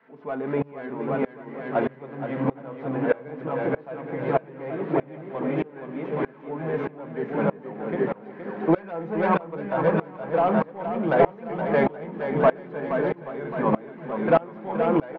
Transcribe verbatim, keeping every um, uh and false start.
उस वाले में ही ऐड होगा ट्रांसफॉर्मिंग लाइफ